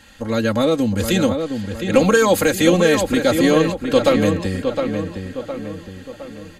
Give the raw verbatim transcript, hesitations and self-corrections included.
por la llamada de un vecino. El hombre ofreció una explicación totalmente.